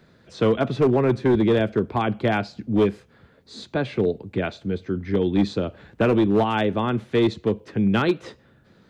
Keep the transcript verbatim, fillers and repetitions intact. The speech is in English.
So episode one oh two of the Get After podcast with special guest, Mister Joe Lisa. That'll be live on Facebook tonight.